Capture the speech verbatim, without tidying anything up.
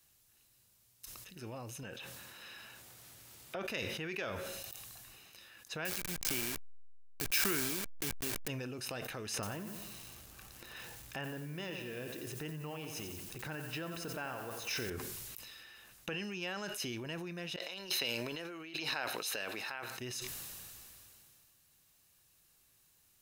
It takes a while, doesn't it? Okay, here we go. So as you can see, the true is this thing that looks like cosine, and the measured is a bit noisy. It kind of jumps about what's true. But in reality, whenever we measure anything, we never really have what's there. We have this